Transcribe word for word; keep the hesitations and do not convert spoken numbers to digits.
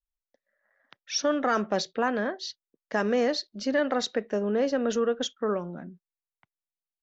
Són rampes planes que a més giren respecte d'un eix a mesura que es prolonguen.